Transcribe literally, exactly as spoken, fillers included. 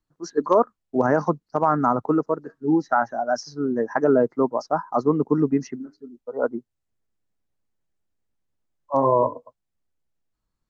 فلوس ايجار، وهياخد طبعا على كل فرد فلوس عشان على اساس الحاجه اللي هيطلبها، صح؟ اظن كله بيمشي بنفس الطريقه دي. اه